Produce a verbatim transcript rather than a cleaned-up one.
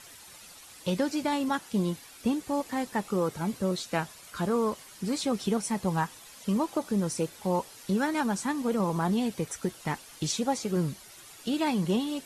江戸時代末期に天保改革を担当した家老、図書広里が、肥後国の石工、岩永三五郎を招いて作った石橋群。以来現役